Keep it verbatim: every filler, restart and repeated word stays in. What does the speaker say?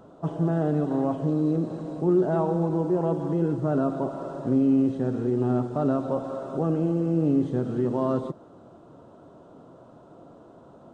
الرحمن الرحيم قل أعوذ برب الفلق من شر ما خلق ومن شر غاسق